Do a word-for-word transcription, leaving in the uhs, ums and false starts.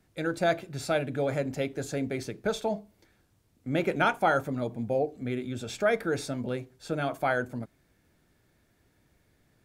Intertek decided to go ahead and take the same basic pistol, make it not fire from an open bolt, made it use a striker assembly, so now it fired from a